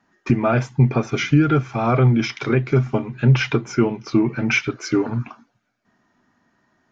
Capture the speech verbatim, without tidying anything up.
Die meisten Passagiere fahren die Strecke von Endstation zu Endstation.